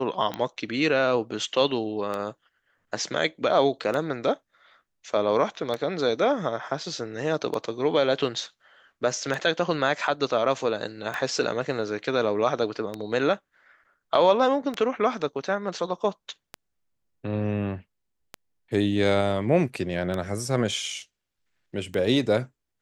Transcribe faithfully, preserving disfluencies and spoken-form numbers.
الأعماق كبيرة وبيصطادوا آه، أسماك بقى وكلام من ده. فلو رحت مكان زي ده حاسس إن هي هتبقى تجربة لا تنسى. بس محتاج تاخد معاك حد تعرفه، لأن أحس الأماكن اللي زي كده لو لوحدك بتبقى مملة. أو والله ممكن تروح لوحدك وتعمل صداقات. مم. هي ممكن يعني، انا حاسسها مش مش بعيدة.